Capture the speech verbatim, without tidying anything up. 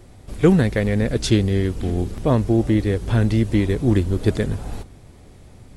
လုံနိုင်ကိုင်းနေတဲ့အခြေအနေကိုပံ့ပိုးပေးတဲ့ဖန်တီးပေးတဲ့ဥပဒေမျိုးဖြစ်တဲ့